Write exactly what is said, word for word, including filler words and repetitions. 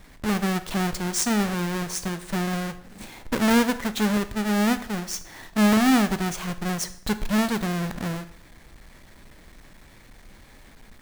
mother countess and the rest of family. But never could you help little Nicholas, knowing that his happiness depended on that one.